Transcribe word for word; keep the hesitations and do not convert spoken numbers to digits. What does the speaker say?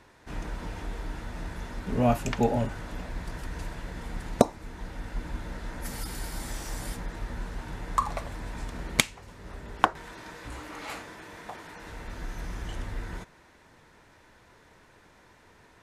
the rifle butt on.